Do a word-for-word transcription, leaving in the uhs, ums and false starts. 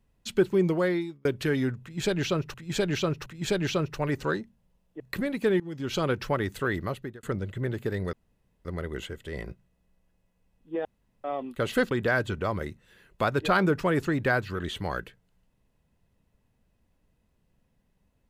between the way that uh, you you said your son's you said your son's you said your son's twenty-three. Yeah. Communicating with your son at twenty-three must be different than communicating with them when he was fifteen. Yeah, because um, fifty, dad's a dummy. By the yeah. time they're twenty-three, dad's really smart.